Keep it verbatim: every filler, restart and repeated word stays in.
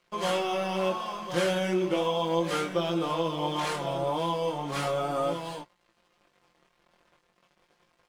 هنگام بلا